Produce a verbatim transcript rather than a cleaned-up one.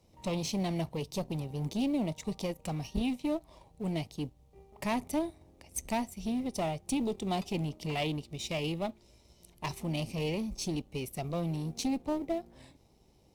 Tutaonyesha namna kuwekea kwenye vingine. Unachukua kiazi kama hivyo, unakikata katikati hivyo taratibu tu, maana ni kilaini kimeshaiva. Afu unaweka ile chili paste ambayo ni chili powder